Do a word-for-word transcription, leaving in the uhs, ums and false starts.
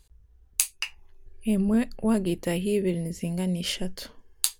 emwe wagitaho ibiri nizinga n'ishatu.